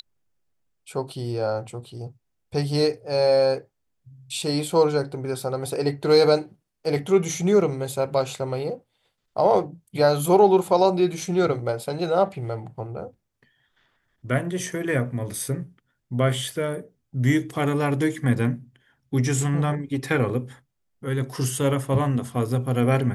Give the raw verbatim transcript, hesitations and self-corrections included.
Çok iyi ya, çok iyi. Peki e, şeyi soracaktım bir de sana. Mesela elektroya ben elektro düşünüyorum mesela başlamayı. Ama yani zor olur falan diye düşünüyorum ben. Sence ne yapayım ben bu konuda? Bence şöyle yapmalısın. Başta büyük paralar dökmeden Hı ucuzundan hı. bir gitar alıp öyle kurslara falan da fazla para verme.